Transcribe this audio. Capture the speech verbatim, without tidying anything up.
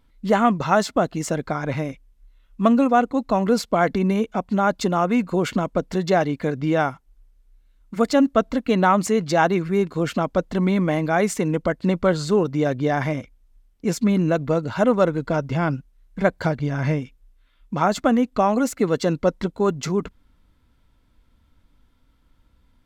यहाँ भाजपा की सरकार है। मंगलवार को कांग्रेस पार्टी ने अपना चुनावी घोषणा पत्र जारी कर दिया। वचन पत्र के नाम से जारी हुए घोषणा पत्र में महंगाई से निपटने पर जोर दिया गया है। इसमें लगभग हर वर्ग का ध्यान रखा गया है। भाजपा ने कांग्रेस के वचन पत्र को झूठ